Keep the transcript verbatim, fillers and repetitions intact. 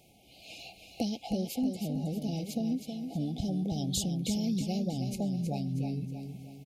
八號風球好大風，紅磡環順街而家橫風橫雨。